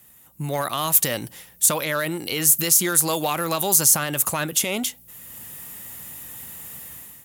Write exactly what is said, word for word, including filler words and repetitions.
more often. So Aaron, is this year's low water levels a sign of climate change?